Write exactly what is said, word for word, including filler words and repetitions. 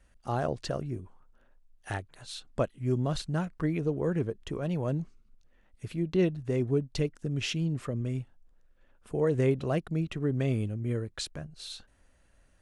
I'll tell you, Agnes, but you must not breathe a word of it to anyone. If you did, they would take the machine from me, for they'd like me to remain a mere expense."